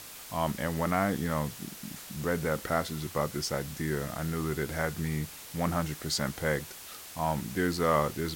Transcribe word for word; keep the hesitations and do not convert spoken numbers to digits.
Um, and when I, you know, read that passage about this idea, I knew that it had me one hundred percent pegged. Um, there's a there's